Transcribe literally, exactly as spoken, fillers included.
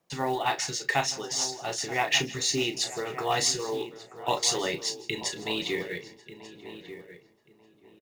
Glycerol acts as a catalyst as the reaction proceeds for a glycerol oxalate intermediary.